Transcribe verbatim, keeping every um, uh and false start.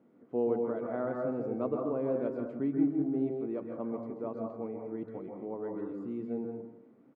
Forward Brett Harrison is another player that's intriguing for me for the upcoming two thousand twenty-three twenty-four regular season.